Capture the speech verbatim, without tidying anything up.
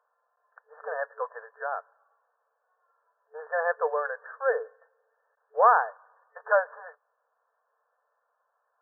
He's going to have to go get a job. He's going to have to learn a trade. Why? Because he's